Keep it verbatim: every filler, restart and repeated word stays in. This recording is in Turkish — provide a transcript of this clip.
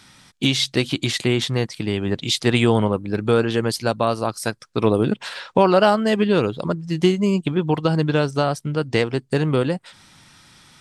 İşteki işleyişini etkileyebilir. İşleri yoğun olabilir. Böylece mesela bazı aksaklıklar olabilir. Oraları anlayabiliyoruz. Ama de- dediğin gibi burada hani biraz daha aslında devletlerin böyle